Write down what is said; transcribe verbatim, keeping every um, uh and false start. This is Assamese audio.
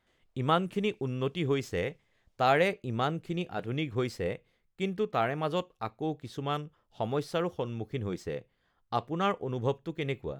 ইমানখিনি উন্নতি হৈছে তাৰে ইমানখিনি আধুনিক হৈছে কিন্তু তাৰে মাজত আকৌ কিছুমান সমস্যাৰো সন্মুখীন হৈছে আপোনাৰ অনুভৱটো কেনেকুৱা?